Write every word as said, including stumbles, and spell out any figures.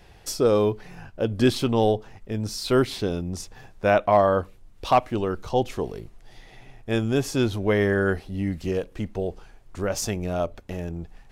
So additional insertions that are popular culturally. And this is where you get people dressing up and